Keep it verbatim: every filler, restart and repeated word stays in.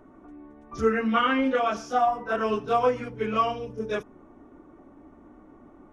to remind ourselves that although you belong to the